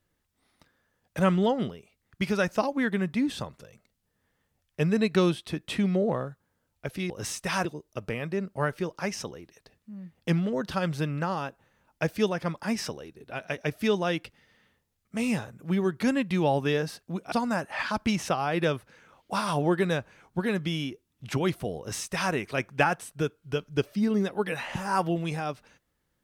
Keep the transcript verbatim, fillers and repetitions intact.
And I'm lonely because I thought we were going to do something. And then it goes to two more. I feel ecstatic, abandoned, or I feel isolated. Mm. And more times than not, I feel like I'm isolated. I, I feel like, man, we were going to do all this. I was on that happy side of, wow, we're going to, we're going to be joyful, ecstatic. Like that's the, the, the feeling that we're going to have when we have